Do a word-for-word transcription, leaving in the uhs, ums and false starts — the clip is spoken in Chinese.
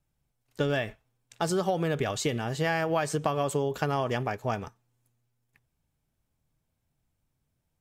对不对？啊，这是后面的表现啊。现在外资报告说看到两百块嘛，